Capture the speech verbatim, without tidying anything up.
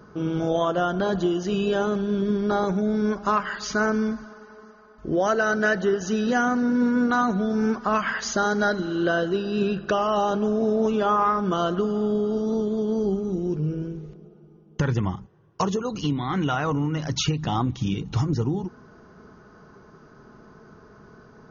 وَلَنَجْزِيَنَّهُمْ أَحْسَنَ وَلَنَجْزِيَنَّهُمْ أَحْسَنَ الَّذِي كَانُوا يَعْمَلُونَ। तर्जमा, और जो लोग ईमान लाए और उन्होंने अच्छे काम किए तो हम जरूर